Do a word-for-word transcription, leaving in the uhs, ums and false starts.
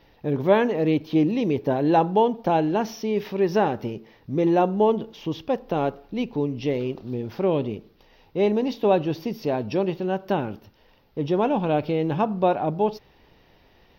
Il-Gvern irid jillimita l-ammont tal-lassi friżati mill-ammont suspettat li jkun ġej minn frodi. Il-Ministru għall-Ġustizzja Jonathan Attard il-ġimgħa l-oħra kien ħabbar abbozz